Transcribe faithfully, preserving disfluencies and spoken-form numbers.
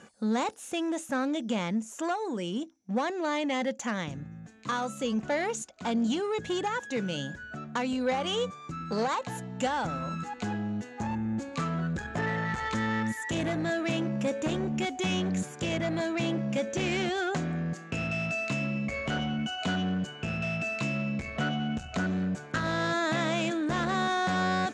Let's sing the song again slowly, one line at a time. I'll sing first and you repeat after me. Are you ready? Let's go! Skidamarinka-dink-a-dink, skidamarinka-doo. I love